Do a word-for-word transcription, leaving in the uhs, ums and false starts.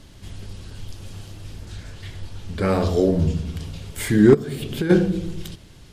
Darum fürchte